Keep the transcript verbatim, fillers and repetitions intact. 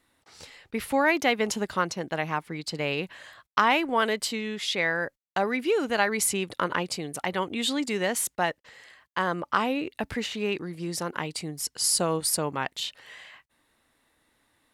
Before I dive into the content that I have for you today, I wanted to share a review that I received on iTunes. I don't usually do this, but um, I appreciate reviews on iTunes so, so much.